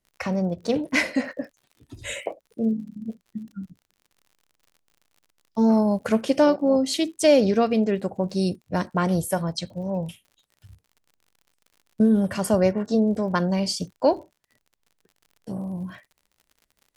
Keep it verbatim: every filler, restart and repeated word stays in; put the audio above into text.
가는 느낌? 음. 어, 그렇기도 하고, 실제 유럽인들도 거기 마- 많이 있어가지고, 음, 가서 외국인도 만날 수 있고, 또,